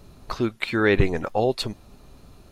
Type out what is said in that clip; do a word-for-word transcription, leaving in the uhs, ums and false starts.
include curating an all-to